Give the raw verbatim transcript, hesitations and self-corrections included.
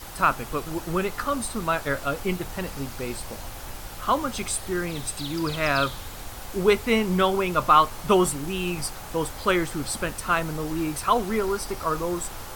topic, but w when it comes to my uh, independent league baseball, how much experience do you have within knowing about those leagues, those players who have spent time in the leagues? How realistic are those